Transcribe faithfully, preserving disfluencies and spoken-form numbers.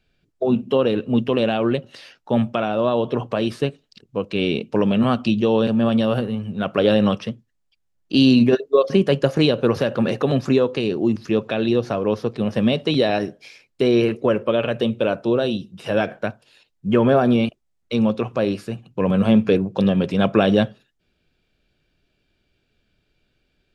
muy, tore- muy tolerable comparado a otros países, porque por lo menos aquí yo me he bañado en la playa de noche. Y yo digo, sí, está, está fría, pero o sea, como- es como un frío que, uy, frío cálido, sabroso, que uno se mete y ya te, el cuerpo agarra temperatura y se adapta. Yo me bañé en otros países, por lo menos en Perú, cuando me metí en la playa.